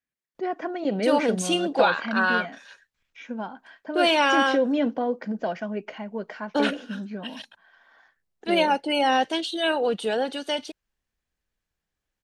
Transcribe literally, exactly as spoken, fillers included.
对啊，他们也没有就很什么清早餐寡。店，是吧？他对们就只有呀，面包，可能早上会开，或咖啡厅这种。对呀，对，对呀。但是我觉得就在这。